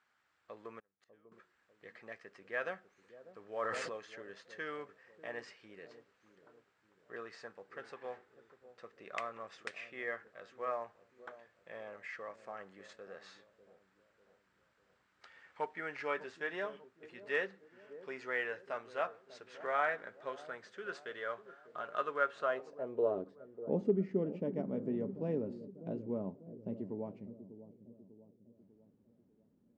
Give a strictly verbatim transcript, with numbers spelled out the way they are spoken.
aluminum tube. They're connected together. The water flows through this tube and is heated. Really simple principle. Took the on-off switch here as well, and I'm sure I'll find use for this. Hope you enjoyed this video. If you did, please rate it a thumbs up, subscribe, and post links to this video on other websites and blogs. Also be sure to check out my video playlist as well. Thank you for watching.